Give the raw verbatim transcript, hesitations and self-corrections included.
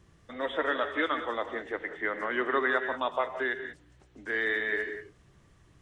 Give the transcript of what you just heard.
no se relacionan con la ciencia ficción, ¿no? Yo creo que ya forma parte de,